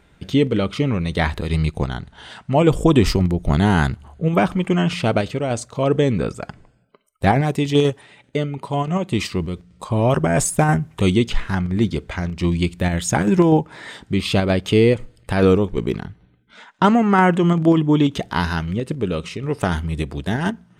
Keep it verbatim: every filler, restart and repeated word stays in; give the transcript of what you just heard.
کی بلاکچین رو نگهداری میکنن مال خودشون بکنن، اون وقت میتونن شبکه رو از کار بندازن. در نتیجه امکاناتش رو به کار بستن تا یک حمله پنجاه و یک درصد رو به شبکه تدارک ببینن. اما مردم بلبلی که اهمیت بلاکچین رو فهمیده بودن